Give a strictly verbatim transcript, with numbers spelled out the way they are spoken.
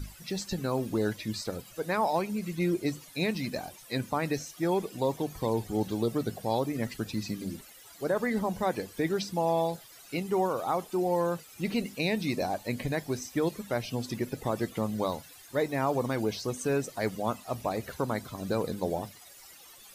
just to know where to start. But now all you need to do is Angie that and find a skilled local pro who will deliver the quality and expertise you need. Whatever your home project, big or small, indoor or outdoor, you can Angie that and connect with skilled professionals to get the project done well. Right now, one of my wish lists is I want a bike for my condo in Milwaukee.